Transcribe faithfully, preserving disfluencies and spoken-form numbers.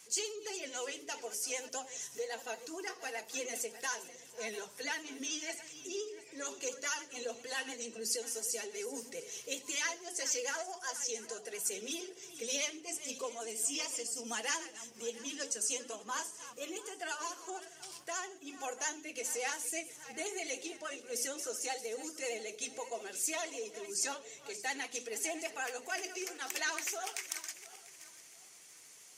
ochenta y el noventa por ciento de las facturas para quienes están en los planes MIDES y los que están en los planes de inclusión social de U T E. Este año se ha llegado a ciento trece mil clientes y, como decía, se sumarán diez mil ochocientos más en este trabajo tan importante que se hace desde el equipo de inclusión social de U T E, del equipo comercial y de distribución que están aquí presentes, para los cuales pido un aplauso.